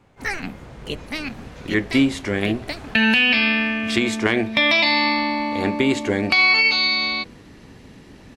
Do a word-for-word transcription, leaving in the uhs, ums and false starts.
your D string, G string, and B string.